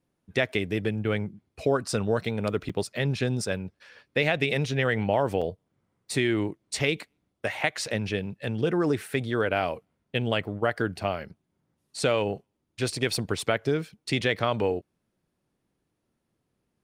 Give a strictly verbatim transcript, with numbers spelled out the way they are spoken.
decade, they've been doing ports and working on other people's engines, and they had the engineering marvel to take the Hex engine and literally figure it out in like record time. So just to give some perspective, T J Combo